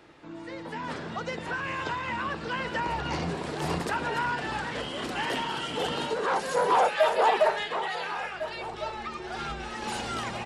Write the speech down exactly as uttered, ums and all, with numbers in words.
Und die Zweierreihe abtreten! Kameraden!